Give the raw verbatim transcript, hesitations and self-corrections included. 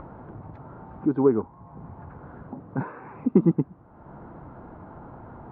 Give us a wiggle.